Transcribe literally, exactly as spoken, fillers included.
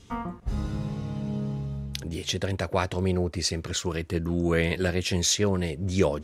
dieci e trentaquattro minuti, sempre su Rete due, la recensione di oggi